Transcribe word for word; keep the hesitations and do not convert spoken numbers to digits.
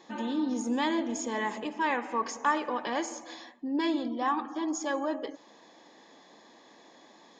Yezmer ad iserreḥ i Firefox iOS ma yella tansa web